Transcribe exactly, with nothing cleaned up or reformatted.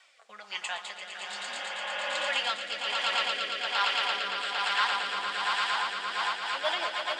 கூடும் என்ற அச்சத்தில்